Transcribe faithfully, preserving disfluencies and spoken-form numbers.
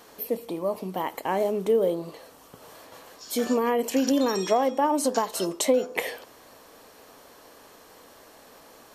fifty, welcome back. I am doing Super Mario three D Land Dry Bowser Battle. Take